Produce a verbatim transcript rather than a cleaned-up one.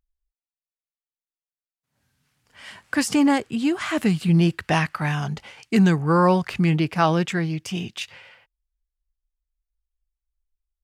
Christina, you have a unique background in the rural community college where you teach.